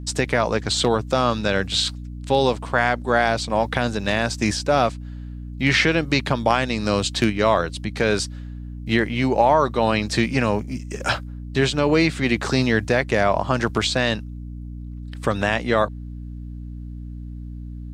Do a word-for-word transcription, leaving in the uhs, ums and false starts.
stick out like a sore thumb that are just full of crabgrass and all kinds of nasty stuff, you shouldn't be combining those two yards, because you're you are going to, you know, there's no way for you to clean your deck out one hundred percent from that yard